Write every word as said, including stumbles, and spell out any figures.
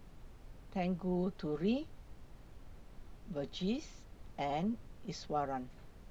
Tanguturi Verghese and Iswaran